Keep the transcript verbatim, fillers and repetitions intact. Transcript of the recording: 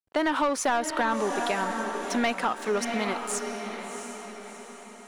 Then a wholesale scramble began to make up for lost minutes.